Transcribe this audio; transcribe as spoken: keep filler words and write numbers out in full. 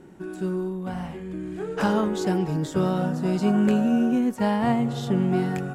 阻碍，好像听说最近你也在失眠。